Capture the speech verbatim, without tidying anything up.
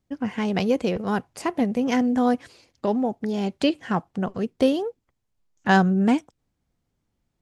Rất là hay, bạn giới thiệu ờ, sách bằng tiếng Anh thôi của một nhà triết học nổi tiếng, uh, Mark